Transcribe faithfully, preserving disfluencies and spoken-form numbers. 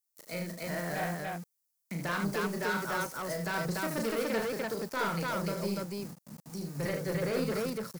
En, en, uh, uh, en daar moet inderdaad, als, als, daar beseffen de leerkrachten totaal niet, omdat die, die, die bre- de brede, brede